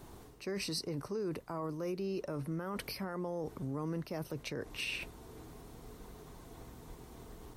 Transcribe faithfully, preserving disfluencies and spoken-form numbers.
Churches include Our Lady of Mount Carmel Roman Catholic Church.